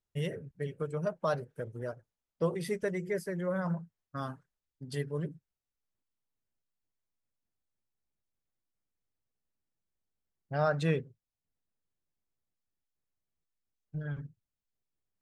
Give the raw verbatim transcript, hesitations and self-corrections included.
ये बिल को जो है पारित कर दिया। तो इसी तरीके से जो है हम। हाँ जी बोलिए। हाँ जी। हम्म